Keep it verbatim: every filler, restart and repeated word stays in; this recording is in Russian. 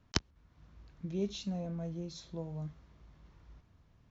вечное моей слово